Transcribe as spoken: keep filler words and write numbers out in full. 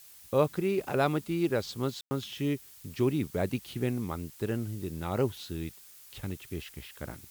ٲخری علامتی رسمَس منٛز چھِ جوڑی ویدک ہِوین منترن ہٕنٛدِ نعرَو سۭتۍ کھٮ۪نٕچ پیشکش کران۔